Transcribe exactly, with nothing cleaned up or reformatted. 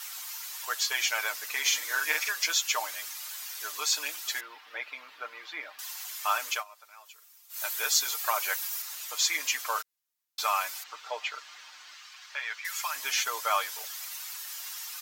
Quick station identification here. If you're just joining, you're listening to Making the Museum. I'm Jonathan Alger, and this is a project of C and G Partners Design for Culture. Hey, if you find this show valuable,